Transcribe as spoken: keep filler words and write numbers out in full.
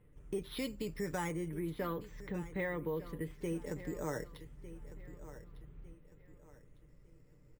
It should be provided results comparable to the state of the art.